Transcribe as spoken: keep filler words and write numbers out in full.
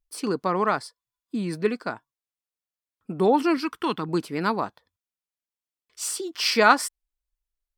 силы пару раз и издалека. Должен же кто-то быть виноват. Сейчас